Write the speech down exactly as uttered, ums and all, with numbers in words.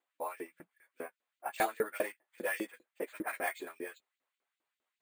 quality. But I challenge everybody today to take some kind of action on this.